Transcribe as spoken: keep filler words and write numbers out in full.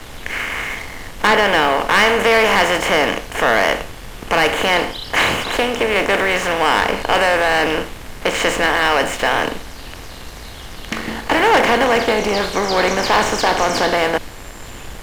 I don't know. I'm very hesitant for it, but I can't, I can't give you a good reason why, other than it's just not how it's done. I don't know, I kind of like the idea of rewarding the fastest app on Sunday and the